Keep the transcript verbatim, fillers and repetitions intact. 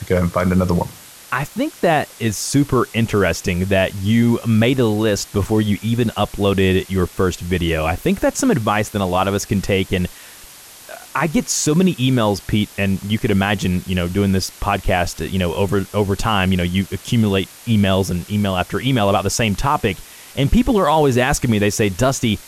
go and find another one. I think that is super interesting that you made a list before you even uploaded your first video. I think that's some advice that a lot of us can take, and I get so many emails, Pete, and you could imagine, you know, doing this podcast, you know, over over time, you know, you accumulate emails and email after email about the same topic, and people are always asking me, they say, Dusty,